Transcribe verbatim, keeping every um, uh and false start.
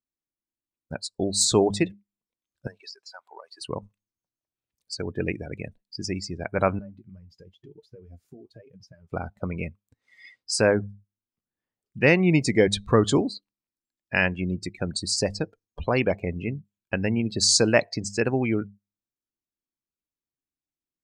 That's all sorted. I think it's the sample rate as well. So we'll delete that again. It's as easy as that. Then I've named it main stage door. So there we have Forte and Soundflower coming in. So then you need to go to Pro Tools and you need to come to Setup, Playback Engine, and then you need to select, instead of all your